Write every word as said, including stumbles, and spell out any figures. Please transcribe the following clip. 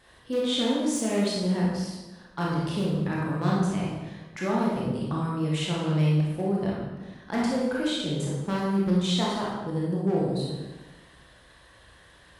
He had shown the Saracen host, under King Agramante, driving the army of Charlemagne before them, until the Christians had finally been shut up within the walls.